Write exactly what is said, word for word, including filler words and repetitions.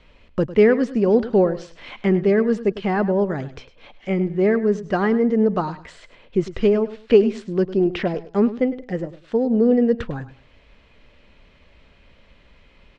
But there was the old horse, and there was the cab all right, and there was Diamond in the box, his pale face looking triumphant as a full moon in the twilight.